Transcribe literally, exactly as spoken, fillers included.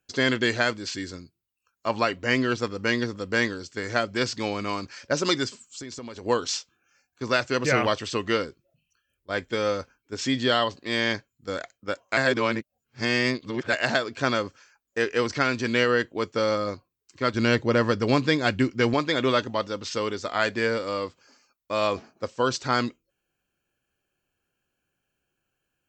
standard they have this season of like bangers of the bangers of the bangers. They have this going on. That's what makes this seem so much worse. Because last three episodes yeah. we watched were so good. Like the the C G I was eh, the the I had doing hang I had kind of it, it was kind of generic with the kind of generic whatever. The one thing I do the one thing I do like about this episode is the idea of of the first time